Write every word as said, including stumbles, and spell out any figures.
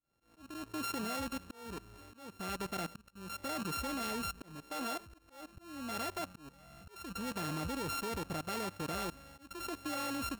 sobre Pulcinella de Couro, voltada para ritmos tradicionais como forró, folk e maracatu. Decidida a amadurecer o trabalho autoral, Letícia Fialho se